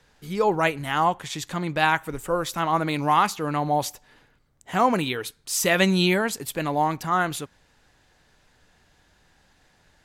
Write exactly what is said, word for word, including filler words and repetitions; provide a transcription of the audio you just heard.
heel right now because she's coming back for the first time on the main roster in almost how many years? Seven years? It's been a long time. So